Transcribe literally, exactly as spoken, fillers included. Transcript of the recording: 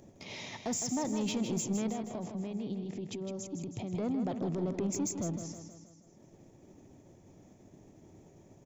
A smart nation is made up of many individuals, independent but overlapping systems.